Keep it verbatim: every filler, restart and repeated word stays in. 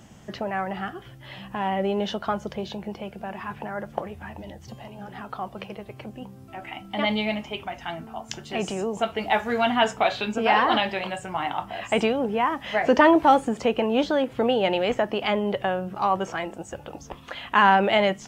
to an hour and a half. Uh, the initial consultation can take about a half an hour to forty-five minutes, depending on how complicated it could be. Okay, and yep. then you're going to take my tongue and pulse, which is something everyone has questions about yeah. when I'm doing this in my office. I do, yeah. Right. So tongue and pulse is taken, usually for me anyways, at the end of all the signs and symptoms. Um, and it's